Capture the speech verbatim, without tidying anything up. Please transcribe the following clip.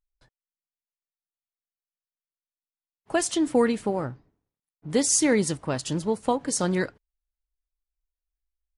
Question forty-four. This series of questions will focus on your